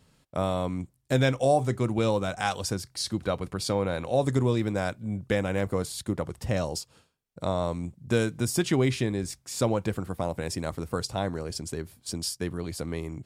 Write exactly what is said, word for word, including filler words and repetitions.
Um, and then all of the goodwill that Atlas has scooped up with Persona, and all the goodwill even that Bandai Namco has scooped up with Tales. Um, the the situation is somewhat different for Final Fantasy now for the first time, really, since they've since they've released a main